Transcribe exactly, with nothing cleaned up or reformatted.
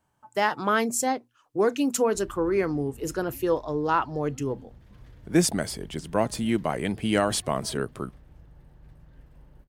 that mindset, working towards a career move is going to feel a lot more doable. This message is brought to you by N P R sponsor Purdue.